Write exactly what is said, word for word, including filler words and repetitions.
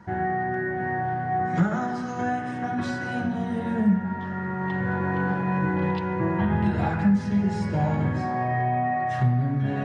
Miles away from seeing you, I can see the stars from the